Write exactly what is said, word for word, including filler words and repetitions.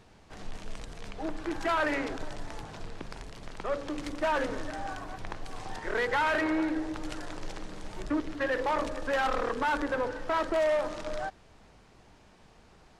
Ufficiali, sottufficiali, gregari di tutte le forze armate dello Stato,